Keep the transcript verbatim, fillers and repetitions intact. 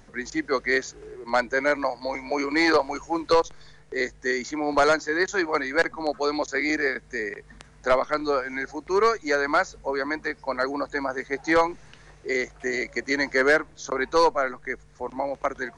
principio, que es mantenernos muy, muy unidos, muy juntos. Este, hicimos un balance de eso y bueno, y ver cómo podemos seguir este, trabajando en el futuro, y además, obviamente, con algunos temas de gestión este, que tienen que ver, sobre todo para los que formamos parte del